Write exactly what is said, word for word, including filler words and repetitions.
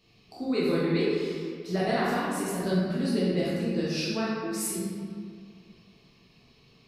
co-évoluer. Puis la belle affaire, c'est que ça donne plus de liberté de choix aussi.